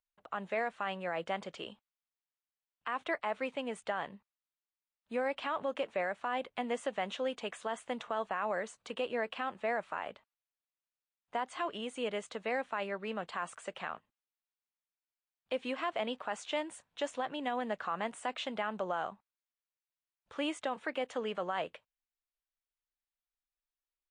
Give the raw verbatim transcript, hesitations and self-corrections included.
on verifying your identity. After everything is done, your account will get verified, and this eventually takes less than twelve hours to get your account verified. That's how easy it is to verify your Remotasks account. If you have any questions, just let me know in the comments section down below. Please don't forget to leave a like.